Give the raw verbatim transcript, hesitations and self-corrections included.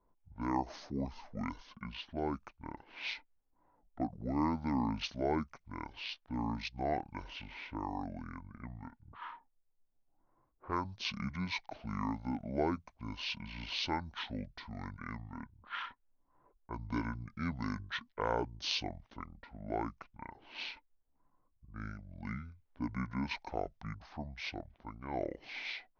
there forthwith is likeness. But where there is likeness, there is not necessarily an image. Hence it is clear that likeness is essential to an image, and that an image adds something to likeness, namely, that it is copied from something else.